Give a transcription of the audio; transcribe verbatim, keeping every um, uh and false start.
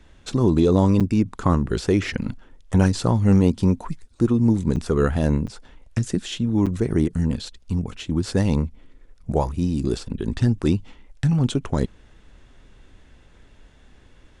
slowly along in deep conversation, and I saw her making quick little movements of her hands, as if she were very earnest in what she was saying, while he listened intently, and once or twice